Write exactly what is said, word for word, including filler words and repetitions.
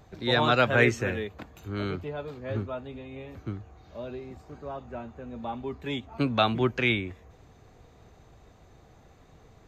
ये हमारा भैंस है। यहाँ पे भैंस बांधी गई है और इसको तो आप जानते होंगे, बाम्बू ट्री। Bamboo tree